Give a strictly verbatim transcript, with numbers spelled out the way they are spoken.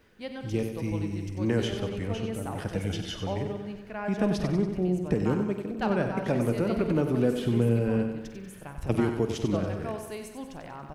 Γιατί νέος ηθοποιός, όταν είχα τελειώσει τη σχολή, ήταν η στιγμή που τελειώνουμε και λέμε, ωραία, τι κάναμε τώρα, πρέπει να δουλέψουμε, θα βιοποριστούμε